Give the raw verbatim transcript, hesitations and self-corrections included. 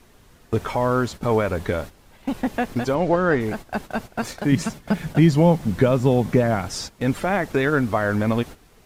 The Cars Poetica. Don't worry. These, these won't guzzle gas. In fact, they're environmentally